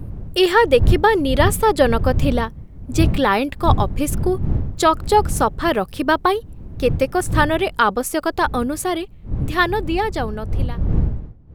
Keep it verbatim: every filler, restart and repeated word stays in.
ଏହା ଦେଖିବା ନିରାଶାଜନକ ଥିଲା ଯେ କ୍ଲାଏଣ୍ଟଙ୍କ ଅଫିସକୁ ଚକ୍‌ଚକ୍ ସଫା ରଖିବା ପାଇଁ କେତେକ ସ୍ଥାନରେ ଆବଶ୍ୟକତା ଅନୁସାରେ ଧ୍ୟାନ ଦିଆଯାଉନଥିଲା।